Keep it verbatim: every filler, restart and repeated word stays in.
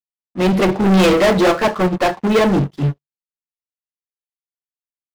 mentre Kunieda gioca con Takuya Miki.